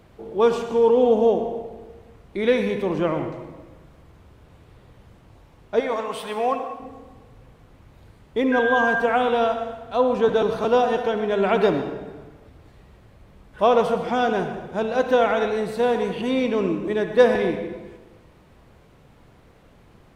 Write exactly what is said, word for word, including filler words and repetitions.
واشكروه إليه ترجعون. أيها المسلمون، إن الله تعالى أوجد الخلائق من العدم. قال سبحانه: هل أتى على الإنسان حين من الدهر